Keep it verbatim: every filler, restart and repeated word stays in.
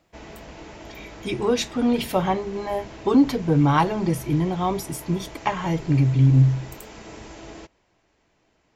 Die ursprünglich vorhandene bunte Bemalung des Innenraums ist nicht erhalten geblieben.